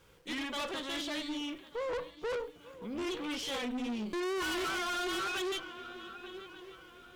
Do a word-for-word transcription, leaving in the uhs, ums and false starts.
Il va faire shiny. Nick shiny.